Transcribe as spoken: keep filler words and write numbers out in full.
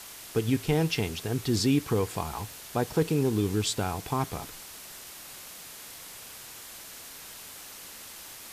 but you can change them to Z profile by clicking the louver style pop-up.